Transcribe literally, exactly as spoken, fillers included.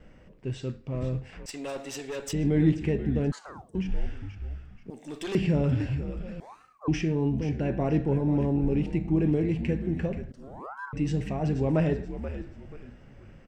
Deshalb äh, sind auch diese W C-Möglichkeiten da in und natürlich äh, Uschi und, und Thai Baribo haben, haben richtig gute Möglichkeiten gehabt. In dieser Phase waren wir halt